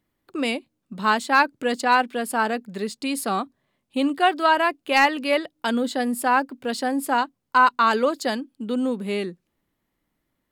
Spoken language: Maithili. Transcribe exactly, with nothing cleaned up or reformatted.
मे भाषाक प्रचार प्रसारक दृष्टिसँ हिनकर द्वारा कयल गेल अनुशंसाक प्रशंसा आ आलोचना दुनू भेल।